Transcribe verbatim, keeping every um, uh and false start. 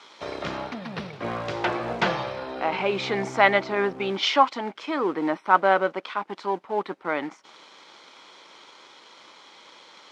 A Haitian senator has been shot and killed in a suburb of the capital, Port-au-Prince.